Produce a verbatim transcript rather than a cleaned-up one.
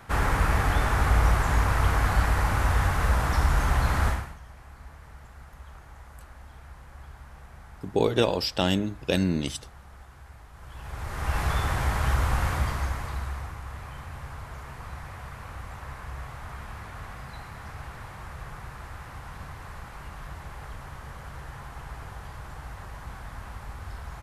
Gebäude aus Stein brennen nicht.